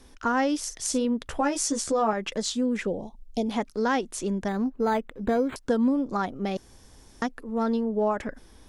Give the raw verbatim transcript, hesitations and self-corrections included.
Eyes seemed twice as large as usual and had lights in them like those the moonlight made, like running water.